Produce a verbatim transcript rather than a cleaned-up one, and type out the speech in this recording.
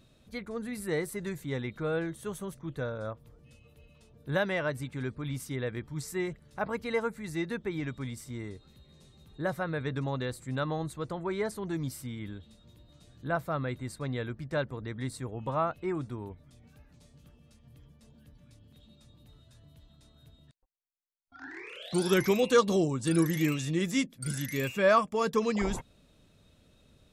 qu'il conduisait ses deux filles à l'école sur son scooter. La mère a dit que le policier l'avait poussée après qu'elle ait refusé de payer le policier. La femme avait demandé à ce qu'une amende soit envoyée à son domicile. La femme a été soignée à l'hôpital pour des blessures au bras et au dos. Pour des commentaires drôles et nos vidéos inédites, visitez F R point tomonews.